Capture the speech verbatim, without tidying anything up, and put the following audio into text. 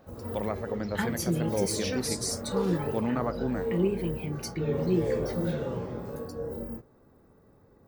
por las recomendaciones que hacen los científicos, con una vacuna.